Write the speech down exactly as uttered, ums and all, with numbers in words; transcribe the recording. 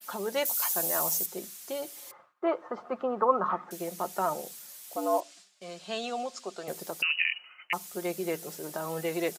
株で重ね合わせていって、で最終的にどんな発言パターンをこの変異を持つことによって例えばアップレギュレートするダウンレギュレート